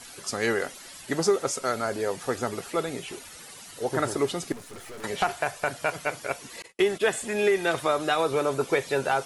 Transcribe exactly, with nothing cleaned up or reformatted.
some area. Give us a, a, an idea of, for example, the flooding issue. What kind of solutions give us for the flooding issue? Interestingly enough, um, that was one of the questions asked